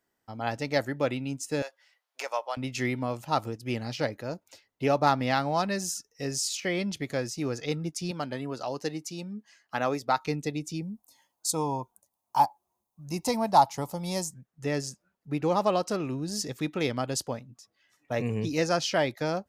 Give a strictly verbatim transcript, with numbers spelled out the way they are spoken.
Um, and I think everybody needs to give up on the dream of Havertz being a striker. The Aubameyang one is is strange because he was in the team and then he was out of the team and now he's back into the team. So I, the thing with Datro for me is there's we don't have a lot to lose if we play him at this point. Like mm-hmm. he is a striker,